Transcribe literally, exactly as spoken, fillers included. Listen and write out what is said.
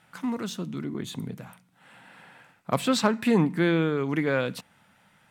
함으로써 누리고 있습니다. 앞서 살핀 그 우리가